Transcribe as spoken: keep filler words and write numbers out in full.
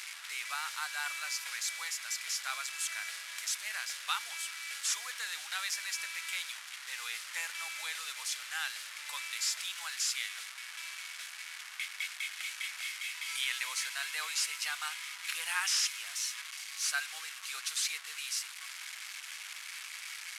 te va a dar las respuestas que estabas buscando. ¿Qué esperas? Vamos, súbete de una vez en este pequeño pero eterno vuelo devocional con destino al cielo. Y el devocional de hoy se llama Gracias. Salmo veintiocho, siete dice: